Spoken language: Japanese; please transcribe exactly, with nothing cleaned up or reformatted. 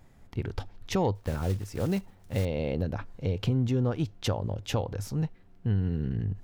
ていると。蝶ってのはあれですよね。えー、なんだ、えー、拳銃の一丁の蝶ですね。うん。